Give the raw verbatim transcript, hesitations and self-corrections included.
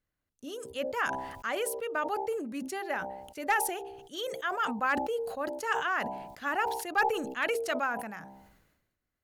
ᱤᱧ ᱮᱴᱟᱜ I S P ᱵᱟᱵᱚᱫ ᱛᱤᱧ ᱵᱤᱪᱟᱹᱨᱟ ᱪᱮᱫᱟᱜ ᱥᱮ ᱤᱧ ᱟᱢᱟᱜ ᱵᱟᱹᱲᱛᱤ ᱠᱷᱚᱨᱪᱟ ᱟᱨ ᱠᱷᱟᱨᱟᱯ ᱥᱮᱵᱟ ᱛᱤᱧ ᱟᱹᱲᱤᱥ ᱪᱟᱵᱟ ᱟᱠᱟᱱᱟ ᱾